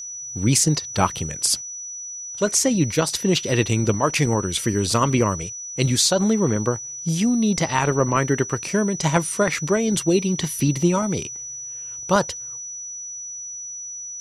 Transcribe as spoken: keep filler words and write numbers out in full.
Recent documents. Let's say you just finished editing the marching orders for your zombie army, and you suddenly remember you need to add a reminder to procurement to have fresh brains waiting to feed the army. But